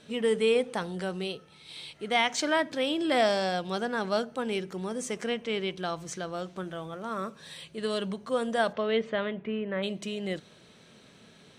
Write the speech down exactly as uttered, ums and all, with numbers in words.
இடுதே தங்கமே. இது ஆக்சுவலாக ட்ரெயினில் மொதல் நான் ஒர்க் பண்ணியிருக்கும் போது செக்ரட்டேரியட்டில் ஆஃபீஸில் ஒர்க் பண்ணுறவங்கலாம் இது ஒரு புக்கு வந்து அப்போவே செவன்ட்டி நைன்டீன் இருக்கு.